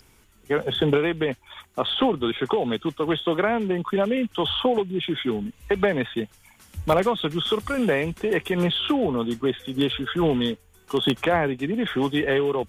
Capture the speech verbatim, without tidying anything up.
Sembrerebbe assurdo, dice come tutto questo grande inquinamento, solo dieci fiumi. Ebbene sì, ma la cosa più sorprendente è che nessuno di questi dieci fiumi così carichi di rifiuti è europeo.